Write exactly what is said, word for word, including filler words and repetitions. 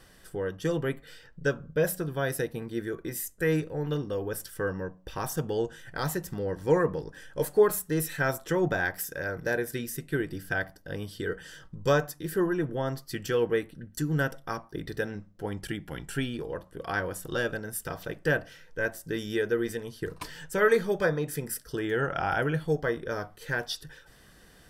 for a jailbreak, the best advice I can give you is stay on the lowest firmware possible, as it's more vulnerable. Of course, this has drawbacks, and that is the security fact in here, but if you really want to jailbreak, do not update to ten point three point three or to i O S eleven and stuff like that. That's the, uh, the reasoning here. So I really hope I made things clear. Uh, I really hope I uh, catched